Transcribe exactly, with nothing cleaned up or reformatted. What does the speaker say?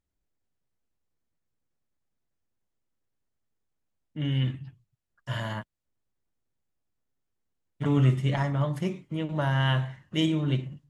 Ừ. À, du lịch thì ai mà không thích, nhưng mà đi du lịch